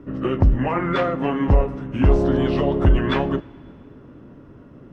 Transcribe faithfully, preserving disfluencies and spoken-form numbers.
Это моя one love, если не жалко немного.